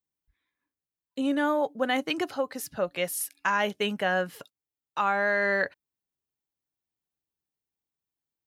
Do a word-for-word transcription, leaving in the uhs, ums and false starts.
You know, when I think of Hocus Pocus, I think of our